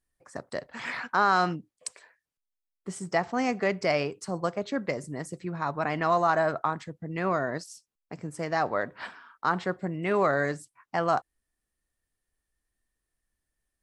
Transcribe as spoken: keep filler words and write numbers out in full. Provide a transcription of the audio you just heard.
accept it. Um, this is definitely a good day to look at your business if you have one. I know a lot of entrepreneurs, I can say that word, entrepreneurs, I love